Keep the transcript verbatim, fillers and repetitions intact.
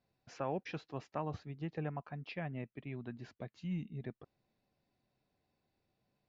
Сообщество стало свидетелем окончания периода деспотии и репрессий.